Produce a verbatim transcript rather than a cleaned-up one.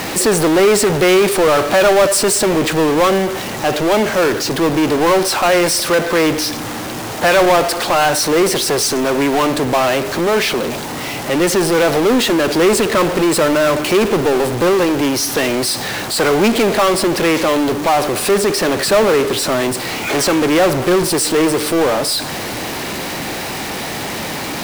This is the laser bay for our petawatt system, which will run at one hertz. It will be the world's highest rep rate petawatt class laser system that we want to buy commercially. And this is a revolution that laser companies are now capable of building these things so that we can concentrate on the plasma physics and accelerator science, and somebody else builds this laser for us.